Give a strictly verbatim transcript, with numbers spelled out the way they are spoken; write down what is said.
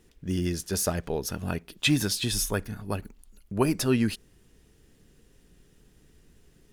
these disciples of like, Jesus, Jesus, like, like, wait till you